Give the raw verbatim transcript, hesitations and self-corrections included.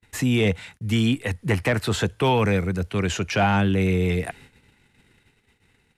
di, eh, del terzo settore, il redattore sociale